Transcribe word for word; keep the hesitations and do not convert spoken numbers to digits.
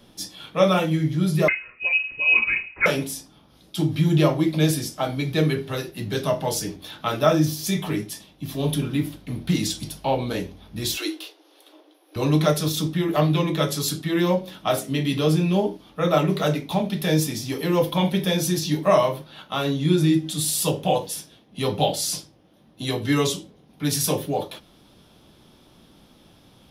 Rather, you use their strengths to build their weaknesses and make them a, a better person. And that is secret if you want to live in peace with all men this week. Don't look at your superior, um, don't look at your superior as maybe he doesn't know. Rather, look at the competencies, your area of competencies you have, and use it to support your boss in your various places of work.